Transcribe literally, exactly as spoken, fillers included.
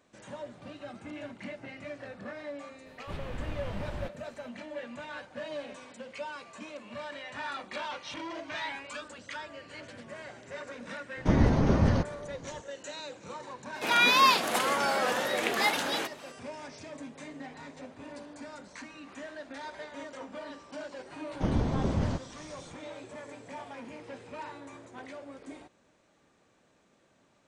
I'm dipping in the grave. I'm a real hustler cause I'm doing my thing. Look, I get money, how about you, man? Look, we slanging this and that, and we pumping that. They pumping that, mama pumping that. At the car show, we in the action booth. Come see Dylan rapping in the rest for the crew. I feel the real big every time I hit the spot. I know we're